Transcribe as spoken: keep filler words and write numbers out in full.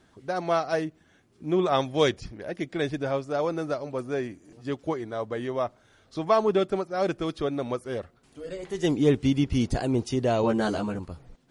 dama ai null and void me ake kiran shi da Hausa wannan zaben ba zai je ko ina ba yi ba so ba mu da wata matsaya da ta wuce wannan matsayar. To idan ita jam'iyyar P D P ta amince da wannan al'amarin fa